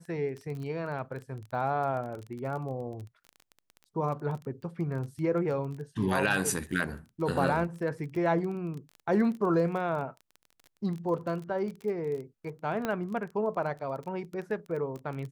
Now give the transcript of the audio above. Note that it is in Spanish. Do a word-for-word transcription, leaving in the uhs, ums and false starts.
se, se niegan a presentar, digamos, sus, los aspectos financieros y a dónde se... Sus balances, claro. Los Ajá. balances, así que hay un, hay un problema importante ahí que, que estaba en la misma reforma para acabar con la I P C, pero también